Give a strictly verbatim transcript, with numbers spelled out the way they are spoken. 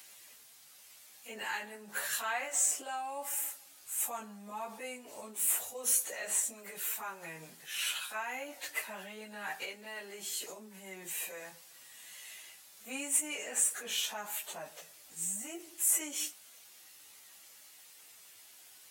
in einem Kreislauf von Mobbing und Frustessen gefangen, schreit Carina innerlich um Hilfe. Wie sie es geschafft hat, siebzig